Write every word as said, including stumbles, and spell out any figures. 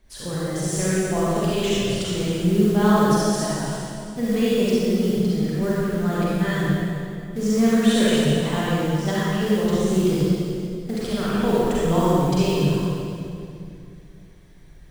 or necessary qualifications to make new balance of staff and vacate the need in an workmanlike manner, is never certain of having exactly what is needed, and cannot hope to long retain